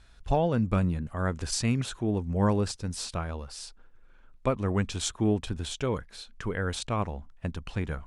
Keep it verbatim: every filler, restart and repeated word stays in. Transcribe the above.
Paul and Bunyan are of the same school of moralists and stylists. Butler went to school to the Stoics, to Aristotle, and to Plato.